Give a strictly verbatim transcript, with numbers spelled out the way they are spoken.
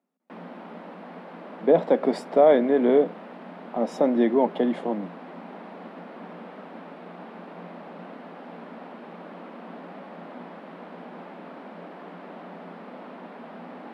Bert Acosta est né le à San Diego en Californie.